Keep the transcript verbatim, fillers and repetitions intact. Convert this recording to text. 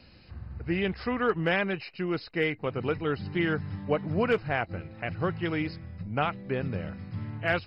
The intruder managed to escape, but the Littlers fear what would have happened had Hercules not been there. As